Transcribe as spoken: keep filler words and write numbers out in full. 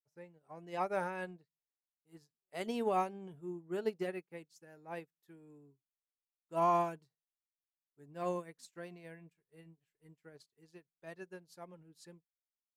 thing. On the other hand, is anyone who really dedicates their life to God with no extraneous in, in, interest, is it better than someone who sim-